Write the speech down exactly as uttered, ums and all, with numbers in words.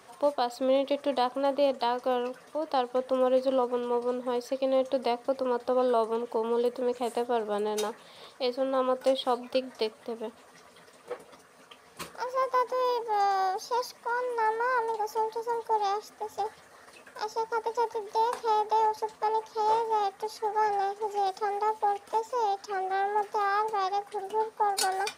পাঁচ মিনিট একটু ঢাকনা দিয়ে ডাকবো, তারপর তোমার ওই যে লবণ মবন হয়েছে কিনা একটু দেখো। তোমার তো আবার লবণ কম হলে তুমি খাইতে পারবে না, না এই জন্য আমার তো সব দিক দেখতে হবে। আচ্ছা দাদু শেষ কর না মা, আমি গোসল টোসল করে আসতেছি। আশা খাতে খাতে দে খেয়ে দে, ওষুধ পানি খেয়ে যায় একটু শুবা না, যে ঠান্ডা পড়তেছে এই ঠান্ডার মধ্যে আর বাইরে ঘুরঘুর করবো না।